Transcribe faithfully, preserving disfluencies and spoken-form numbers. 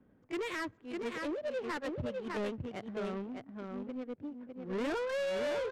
I'm going to ask you, does anybody have a piggy bank at home? At home? Even have a piggy bank? Really?